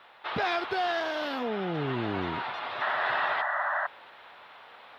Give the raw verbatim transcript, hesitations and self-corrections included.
Perdeu!